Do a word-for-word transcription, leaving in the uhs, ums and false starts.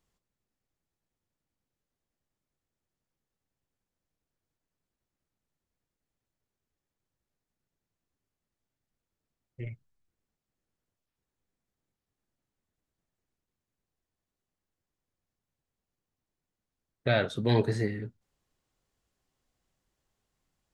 Sí. Claro, supongo que sí.